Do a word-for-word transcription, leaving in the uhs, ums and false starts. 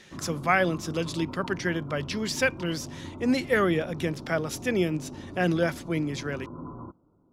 acts of violence allegedly perpetrated by Jewish settlers in the area against Palestinians and left-wing Israeli.